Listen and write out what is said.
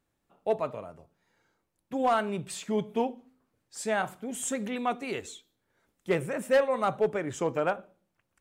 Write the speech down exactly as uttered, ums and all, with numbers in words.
Όπα τώρα εδώ. Του ανιψιού του σε αυτούς τους εγκληματίες. Και δεν θέλω να πω περισσότερα,